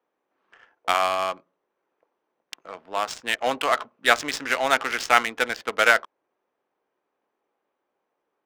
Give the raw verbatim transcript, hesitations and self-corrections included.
A vlastne on to ako, ja si myslím, že on akože sám internet si to bere ako